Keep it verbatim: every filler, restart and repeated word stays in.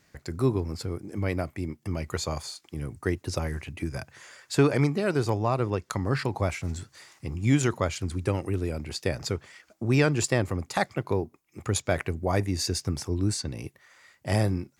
to Google, and so it might not be Microsoft's, you know, great desire to do that. So, I mean, there, there's a lot of like commercial questions and user questions we don't really understand. So we understand from a technical perspective why these systems hallucinate. And